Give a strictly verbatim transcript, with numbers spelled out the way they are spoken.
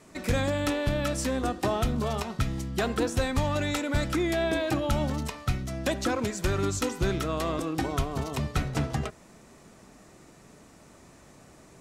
Crece la palma y antes de morir me quiero echar mis versos del alma.